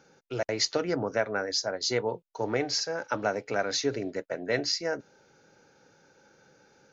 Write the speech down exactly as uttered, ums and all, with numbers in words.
La història moderna de Sarajevo comença amb la declaració d'independència.